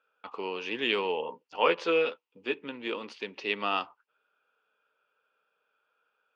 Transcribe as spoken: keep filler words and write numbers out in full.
Marco Giglio. Heute widmen wir uns dem Thema